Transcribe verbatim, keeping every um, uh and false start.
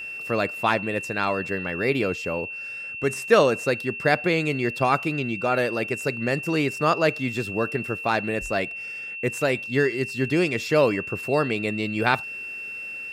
for like five minutes an hour during my radio show. But still, it's like you're prepping and you're talking and you gotta like, it's like mentally, it's not like you're just working for five minutes. Like it's like you're, it's, you're doing a show, you're performing, and then you have